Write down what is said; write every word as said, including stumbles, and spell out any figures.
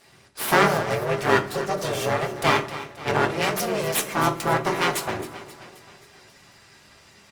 Finally, we come to the deserted deck, and our enemies call toward the hatchway.